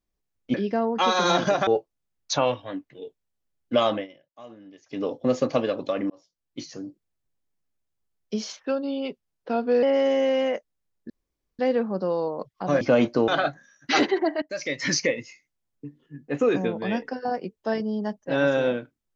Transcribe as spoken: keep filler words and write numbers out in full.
胃が大きくなる。あーチャーハンとラーメン合うんですけど、本田さん食べたことあります？一緒に。一緒に食べれるほど、あの、意外と。あ、確かに確かに。いやそうですよもうおね。腹いっぱいになっちゃいますね。うん。